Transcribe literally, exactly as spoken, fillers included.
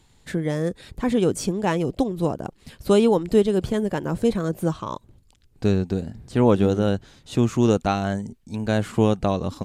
是人，它是有情感有动作的，所以我们对这个片子感到非常的自豪。对对对，其实我觉得修书的答案应该说到了很